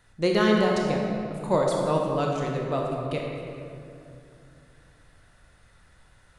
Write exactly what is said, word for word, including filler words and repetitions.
They dined out together, of course, with all the luxury that wealthy would give.